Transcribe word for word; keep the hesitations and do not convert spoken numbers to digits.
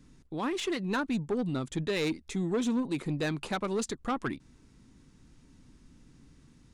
Why should it not be bold enough today to resolutely condemn capitalistic property?